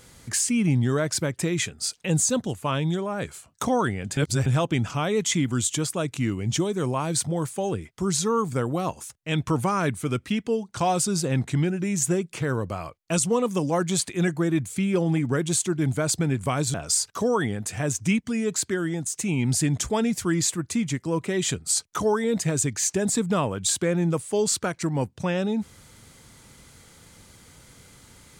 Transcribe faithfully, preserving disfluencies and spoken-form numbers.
exceeding your expectations, and simplifying your life. Corient is helping high achievers just like you enjoy their lives more fully, preserve their wealth, and provide for the people, causes, and communities they care about. As one of the largest integrated fee-only registered investment advisors, Corient has deeply experienced teams in twenty-three strategic locations. Corient has extensive knowledge spanning the full spectrum of planning,